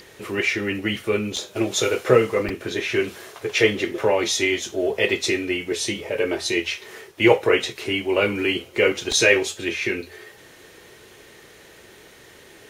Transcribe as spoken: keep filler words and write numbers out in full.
for issuing refunds, and also the programming position for changing prices or editing the receipt header message. The operator key will only go to the sales position